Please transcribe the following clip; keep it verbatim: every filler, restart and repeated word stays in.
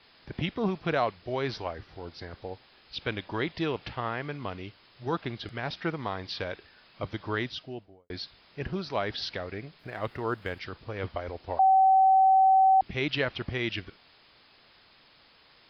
The people who put out Boy's Life, for example, spend a great deal of time and money working to master the mindset of the grade school boys in whose life scouting and outdoor adventure play a vital part. Page after page of the